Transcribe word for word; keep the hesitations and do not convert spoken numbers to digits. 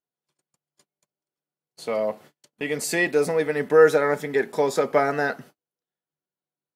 So you can see it doesn't leave any burrs. I don't know if you can get close up on that.